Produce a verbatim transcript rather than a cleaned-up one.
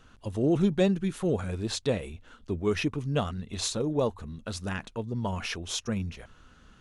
Of all who bend before her this day, the worship of none is so welcome as that of the martial stranger.